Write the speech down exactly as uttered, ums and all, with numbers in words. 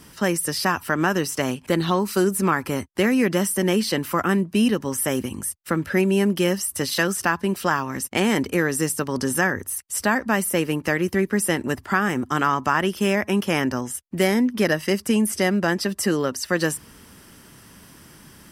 place to shop for Mother's Day than Whole Foods Market. They're your destination for unbeatable savings, from premium gifts to show-stopping flowers and irresistible desserts. Start by saving thirty-three percent with Prime on all body care and candles. Then get a fifteen-stem bunch of tulips for just